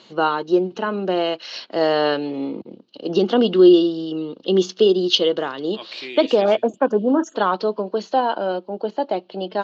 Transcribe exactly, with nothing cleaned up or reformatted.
di entrambe ehm, di entrambi i due i- emisferi cerebrali, Ok, sì, perché sì. è stato dimostrato con questa, eh, con questa tecnica